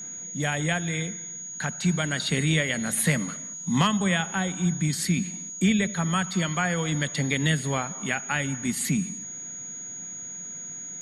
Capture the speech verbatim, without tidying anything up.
ya yale katiba na sheria yanasema. Mambo ya I E B C, ile kamati ambayo imetengenezwa ya I E B C